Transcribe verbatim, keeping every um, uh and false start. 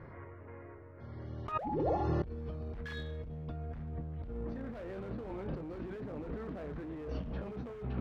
其实产业呢，是我们整个吉林省的支柱产业之一，承受